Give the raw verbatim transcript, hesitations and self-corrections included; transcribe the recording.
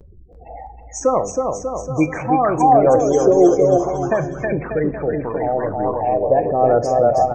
So, so, so because we are so incredibly grateful for all of you, that got us